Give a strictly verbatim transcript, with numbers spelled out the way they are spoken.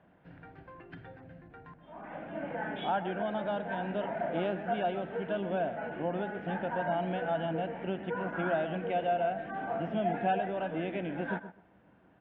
आज डिडवा नगर के अंदर एएसजी आई हॉस्पिटल व रोडवेज के संयुक्त तत्वाधान में आज नेत्र चिकित्सा शिविर आयोजन किया जा रहा है, जिसमें मुख्यालय द्वारा दिए गए निर्देशों